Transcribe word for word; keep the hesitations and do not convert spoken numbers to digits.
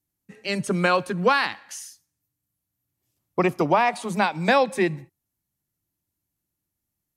into melted wax. But if the wax was not melted,